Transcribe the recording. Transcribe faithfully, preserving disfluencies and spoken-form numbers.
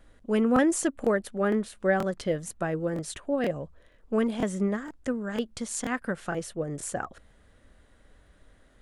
When one supports one's relatives by one's toil, one has not the right to sacrifice oneself.